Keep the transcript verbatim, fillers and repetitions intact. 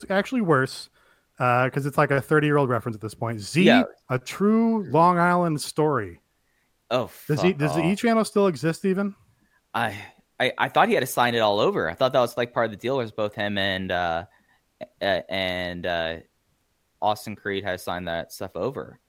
actually worse because uh, it's like a thirty-year-old reference at this point. Z, yeah. A True Long Island Story. Oh, does he? Does off. the E channel still exist? Even I, I, I thought he had to sign it all over. I thought that was like part of the deal. Was both him and uh, and uh, Austin Creed had to sign that stuff over.